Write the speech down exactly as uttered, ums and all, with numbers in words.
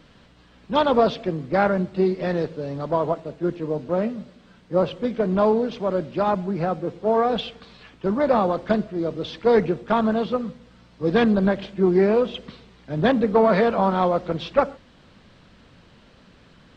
None of us can guarantee anything about what the future will bring. Your speaker knows what a job we have before us to rid our country of the scourge of communism within the next few years, and then to go ahead on our construct